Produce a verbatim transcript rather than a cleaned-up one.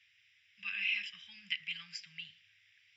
But I have a home that belongs to me.